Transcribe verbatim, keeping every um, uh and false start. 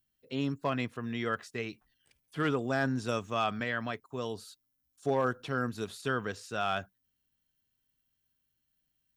AIM funding from New York State through the lens of uh, Mayor Mike Quill's four terms of service. Uh,